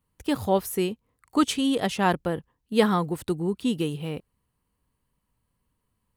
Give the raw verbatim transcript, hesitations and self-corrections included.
کے خوف سے کچھ ہی اشعار پر یہاں گفتگو کی گئی ہے ۔